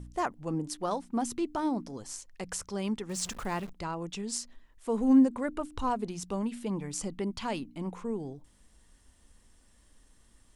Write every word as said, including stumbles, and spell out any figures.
"That woman's wealth must be boundless," exclaimed aristocratic dowagers, for whom the grip of poverty's bony fingers had been tight and cruel.